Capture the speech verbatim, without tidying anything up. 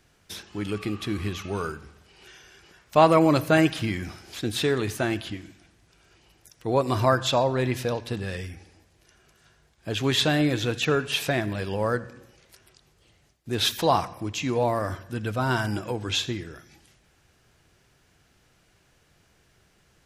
We look into His Word. Father, I want to thank You, sincerely thank You, for what my heart's already felt today. As we sang as a church family, Lord, this flock which You are the divine overseer.